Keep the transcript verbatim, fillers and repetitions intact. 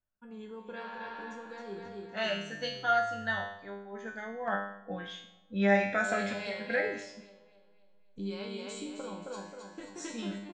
disponível pra, pra jogar ele. É, e você tem que falar assim, não, eu vou jogar o War hoje. E aí passar o dia inteiro pra isso. E é isso e pronto. Sim.